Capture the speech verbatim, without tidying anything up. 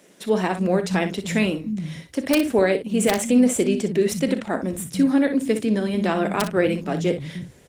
will have more time to train. To pay for it, he's asking the city to boost the department's two hundred fifty million dollars operating budget